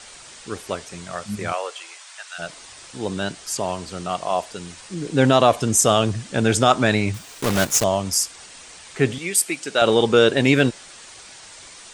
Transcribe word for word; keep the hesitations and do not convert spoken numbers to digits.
reflecting our mm-hmm. theology, and that lament songs are not often, they're not often sung, and there's not many lament songs. Could you speak to that a little bit? And even